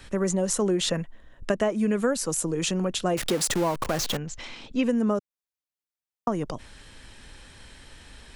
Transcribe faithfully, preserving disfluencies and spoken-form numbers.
There is no solution, but that universal solution which life gives to all questions, even the most valuable.